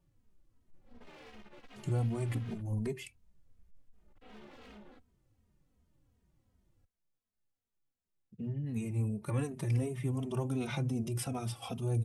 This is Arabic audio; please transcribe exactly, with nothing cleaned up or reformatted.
كده بواجب وما واجبش. مم، يعني وكمان انت تلاقي في برضه راجل، حد يديك سبع صفحات واجب.